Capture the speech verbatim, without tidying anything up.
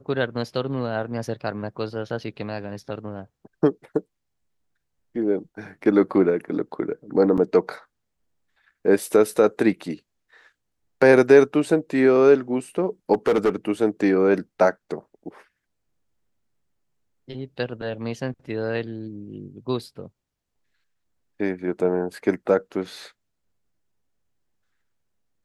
procurar no estornudar ni acercarme a cosas así que me hagan estornudar. Qué qué locura, qué locura. Bueno, me toca. Esta está tricky. ¿Perder tu sentido del gusto o perder tu sentido del tacto? Uf, Y perder mi sentido del gusto. sí, yo también. Es que el tacto es,